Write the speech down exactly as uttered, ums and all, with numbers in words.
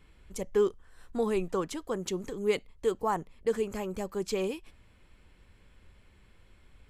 trật tự. Mô hình tổ chức quần chúng tự nguyện, tự quản được hình thành theo cơ chế